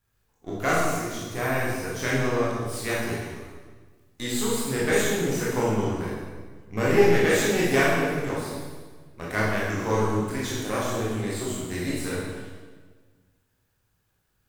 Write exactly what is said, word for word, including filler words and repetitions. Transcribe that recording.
Оказва се, че тя е заченала от Святия Дух. Исус не беше незаконно роден. Мария не беше невярна към Йосиф. Макар някои хора да отричат раждането на Исус от девица,